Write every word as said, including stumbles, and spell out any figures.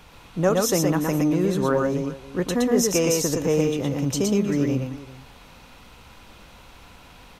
Noticing nothing newsworthy, returned his gaze to the page and continued reading.